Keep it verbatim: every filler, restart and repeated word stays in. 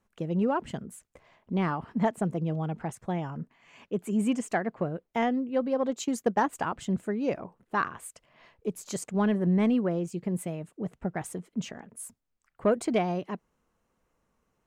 giving you options. Now, that's something you'll want to press play on. It's easy to start a quote, and you'll be able to choose the best option for you fast. It's just one of the many ways you can save with Progressive Insurance. Quote today at